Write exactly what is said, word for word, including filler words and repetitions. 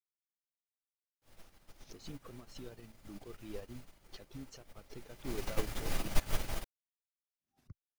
Desinformazioaren lugorriari jakintza partekatu eta autokritika.